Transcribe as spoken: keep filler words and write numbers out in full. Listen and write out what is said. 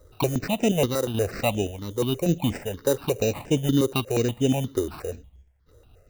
Cominciate a vedere lo Savona, dove conquista il terzo posto di nuotatore piemontese.